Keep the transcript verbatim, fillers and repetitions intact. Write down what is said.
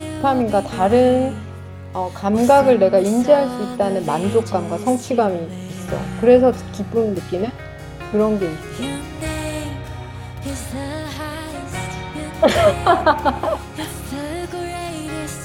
도파민과 다른 어, 감각을 내가 인지할 수 있다는 만족감과 성취감이 있어. 그래서 기쁨을 느끼는 그런 게 있지.